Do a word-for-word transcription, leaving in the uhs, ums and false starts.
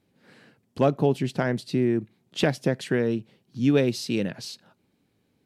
Blood cultures times two, chest x-ray, U A C N S.